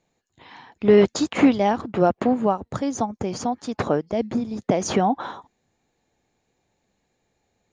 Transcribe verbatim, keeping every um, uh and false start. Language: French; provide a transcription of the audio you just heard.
Le titulaire doit pouvoir présenter son titre d'habilitation